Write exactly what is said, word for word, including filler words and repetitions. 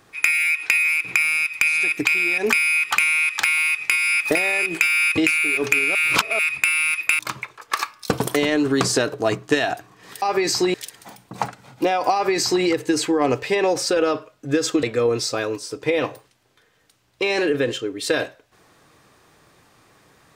stick the key in, and basically open it up, and reset like that. Obviously, now obviously if this were on a panel setup, this would go and silence the panel, and it eventually reset.